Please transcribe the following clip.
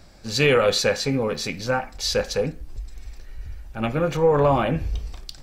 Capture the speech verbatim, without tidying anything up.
zero setting, or its exact setting, and I'm going to draw a line